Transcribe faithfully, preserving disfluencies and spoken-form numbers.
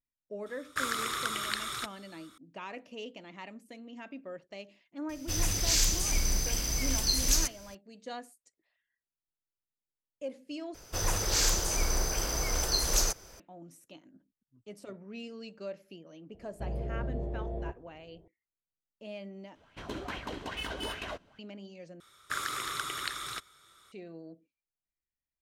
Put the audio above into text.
ordered food for me and my son, and I got a cake, and I had him sing me happy birthday, and like we had so fun, just, you know, he and I, and like we just, it feels my own skin. It's a really good feeling because I haven't felt that way in many years, and to